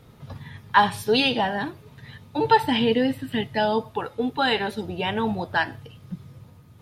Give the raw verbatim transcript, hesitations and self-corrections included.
A su llegada, un pasajero es asaltado por un poderoso villano mutante.